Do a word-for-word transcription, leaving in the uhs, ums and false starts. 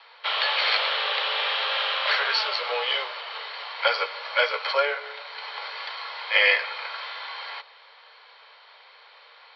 criticism on you as a as a player, and